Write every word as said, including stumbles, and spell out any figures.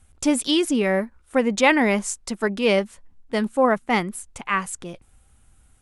'Tis easier for the generous to forgive than for offense to ask it.